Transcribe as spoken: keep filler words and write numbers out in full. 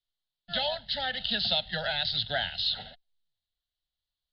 Don't try to kiss up your ass's grass.